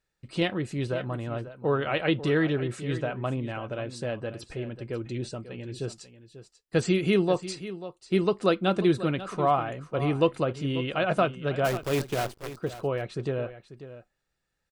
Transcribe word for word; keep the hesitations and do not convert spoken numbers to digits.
You can't refuse that money, like, or I, I dare you to refuse that money now that I've said that it's payment to go do something. And it's just because he, he looked, he looked, he looked like, not that he was going to cry, but he looked like he, I, I thought the guy who plays Jasper, Chris Coy, actually did a,